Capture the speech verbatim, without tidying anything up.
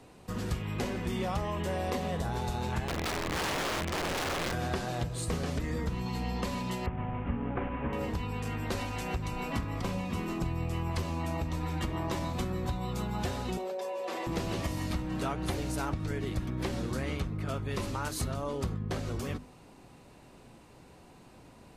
Beyond that, I still you. Doctor thinks I'm pretty, the rain covers my soul, but the wind